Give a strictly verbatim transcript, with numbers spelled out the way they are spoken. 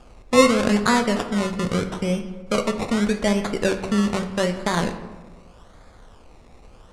Later in August nineteen eighteen, it was candidate to eighteen and thirty-five.